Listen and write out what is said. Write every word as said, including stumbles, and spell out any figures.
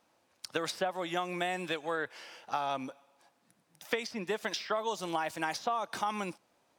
there were several young men that were um, facing different struggles in life, and I saw a common